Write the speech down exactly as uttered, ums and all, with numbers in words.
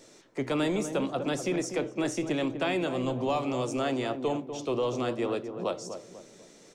К экономистам относились как к носителям тайного, но главного знания о том, что должна делать власть.